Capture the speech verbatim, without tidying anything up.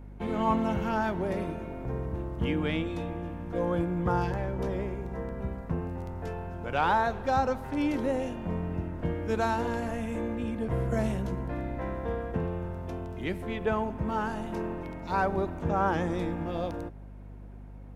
On the highway, you ain't going my way, but I've got a feeling that I need a friend. If you don't mind, I will climb up